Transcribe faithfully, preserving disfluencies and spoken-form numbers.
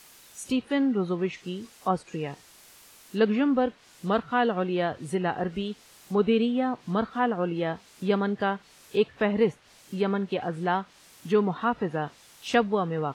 Stephen रोज़ोविश्की Austria, Luxembourg मरखाल उलिया ज़िला अरबी मुदीरिया मरखाल उलिया Yemen का एक फहरिस्त यमन के अज़ला जो मुहाफ़िज़ा शब्वा में वाक़